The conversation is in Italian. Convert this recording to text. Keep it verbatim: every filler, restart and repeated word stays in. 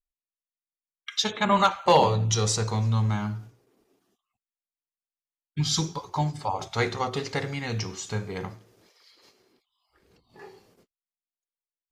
Cercano un appoggio, secondo me. Un supp- conforto, hai trovato il termine giusto, è vero.